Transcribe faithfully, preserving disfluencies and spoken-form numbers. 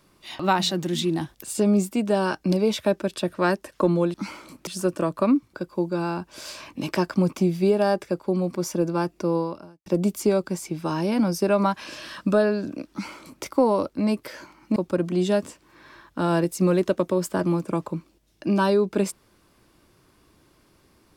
vaša družina? Se mi zdi, da ne veš, kaj pričakovati, ko moliš z otrokom, kako ga nekako motivirati, kako mu posredovati to tradicijo, ki si vajen, oziroma bolj tako nek približati, recimo leta pa pol staremu otroku. Naj